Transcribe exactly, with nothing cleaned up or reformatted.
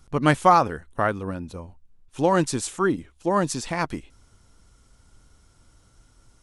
"But my father!" cried Lorenzo. "Florence is free! Florence is happy!"